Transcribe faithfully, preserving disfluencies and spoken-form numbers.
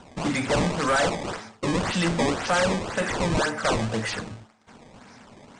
he began to write initially for science fiction and crime fiction.